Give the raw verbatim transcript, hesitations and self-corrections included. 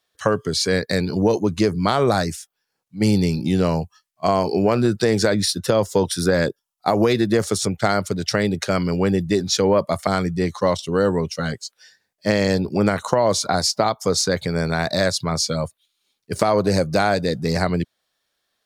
purpose and, and what would give my life meaning, you know. Uh, one of the things I used to tell folks is that I waited there for some time for the train to come, and when it didn't show up, I finally did cross the railroad tracks. And when I crossed, I stopped for a second and I asked myself, if I would have died that day, how many